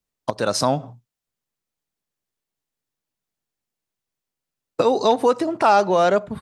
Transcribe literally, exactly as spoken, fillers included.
Alteração? Eu, eu vou tentar agora,